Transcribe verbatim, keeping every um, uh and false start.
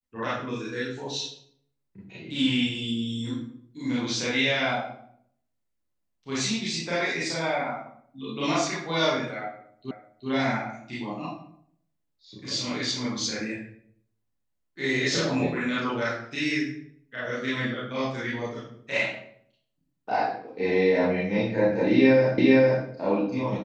el oráculo de Delfos. Ok. Y me gustaría, pues sí, visitar esa, lo, lo más que pueda de la cultura antigua, ¿no? Súper. Eso, eso me gustaría. Eh, eso como Excelente. primer lugar. A ti, a ver, dime, no te digo otro. Eh, Ah, eh, a mí me encantaría, a últimamente.